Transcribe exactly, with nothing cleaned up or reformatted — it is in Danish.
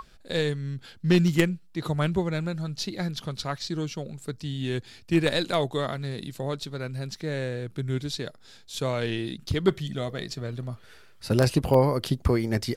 Øhm, men igen, det kommer an på, hvordan man håndterer hans kontraktsituation, fordi øh, det er da alt afgørende i forhold til, hvordan han skal benyttes her. Så øh, kæmpe pil opad til Valdemar. Så lad os lige prøve at kigge på en af de